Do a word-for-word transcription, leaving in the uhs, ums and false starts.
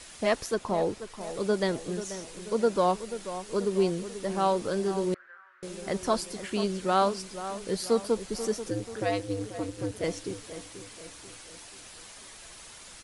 Perhaps the cold, or the dampness, or the dark, or the wind that howled under the wind and tossed the trees, roused a sort of persistent craving for protesting.